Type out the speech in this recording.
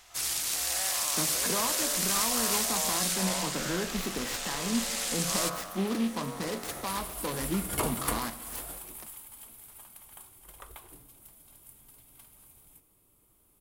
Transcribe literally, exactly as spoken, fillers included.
Das gerade graue, rosafarbene oder rötliche Gestein enthält Spuren von Feldspat, Dolerit und Quarz.